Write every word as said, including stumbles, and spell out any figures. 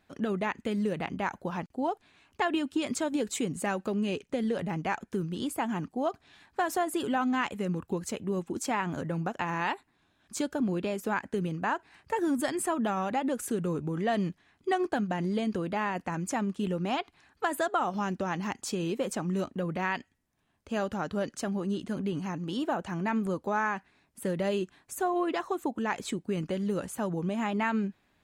đầu đạn tên lửa đạn đạo của Hàn Quốc, tạo điều kiện cho việc chuyển giao công nghệ tên lửa đạn đạo từ Mỹ sang Hàn Quốc và xoa dịu lo ngại về một cuộc chạy đua vũ trang ở Đông Bắc Á. Trước các mối đe dọa từ miền Bắc, các hướng dẫn sau đó đã được sửa đổi bốn lần, nâng tầm bắn lên tối đa tám trăm ki lô mét và dỡ bỏ hoàn toàn hạn chế về trọng lượng đầu đạn. Theo thỏa thuận trong hội nghị thượng đỉnh Hàn-Mỹ vào tháng năm vừa qua, giờ đây Seoul đã khôi phục lại chủ quyền tên lửa sau bốn mươi hai năm.